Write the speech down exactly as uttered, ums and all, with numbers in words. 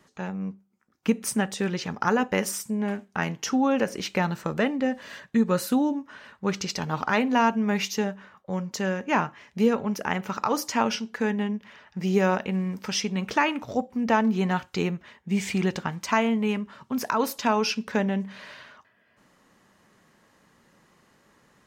ähm, gibt es natürlich am allerbesten ein Tool, das ich gerne verwende, über Zoom, wo ich dich dann auch einladen möchte und äh, ja, wir uns einfach austauschen können, wir in verschiedenen Kleingruppen dann, je nachdem, wie viele dran teilnehmen, uns austauschen können.